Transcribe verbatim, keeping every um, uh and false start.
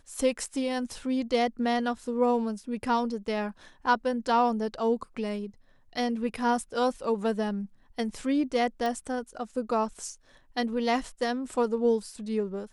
Sixty and three dead men of the Romans we counted there, up and down that oak glade, and we cast earth over them, and three dead dastards of the Goths, and we left them for the wolves to deal with.